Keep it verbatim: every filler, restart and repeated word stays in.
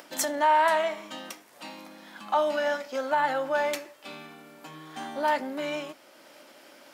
Tonight, or will you lie awake like me?